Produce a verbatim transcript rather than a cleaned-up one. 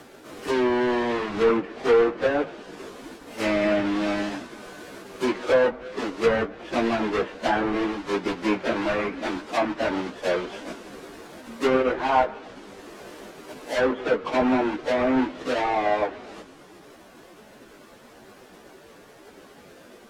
who wrote for us, and uh, he hopes to get some understanding with the big American companies also. They have also common points of